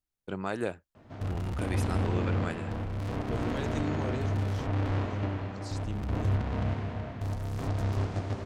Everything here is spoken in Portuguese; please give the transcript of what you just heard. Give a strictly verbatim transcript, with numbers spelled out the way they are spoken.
Vermelha? Não, nunca vi na lua vermelha. A vermelha tem memórias, mas desisti-me.